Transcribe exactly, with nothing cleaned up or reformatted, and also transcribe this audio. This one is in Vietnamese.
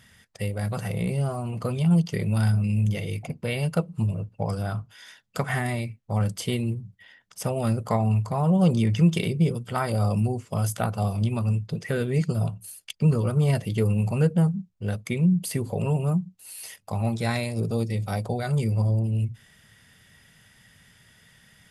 thì bà có thể ờ, cân nhắc cái chuyện mà dạy các bé cấp một hoặc là cấp hai hoặc là teen. Xong rồi còn có rất là nhiều chứng chỉ, ví dụ Flyer, Move, Starter, nhưng mà tôi theo tôi biết là kiếm được lắm nha, thị trường con nít đó là kiếm siêu khủng luôn đó. Còn con trai tụi tôi thì phải cố gắng nhiều hơn.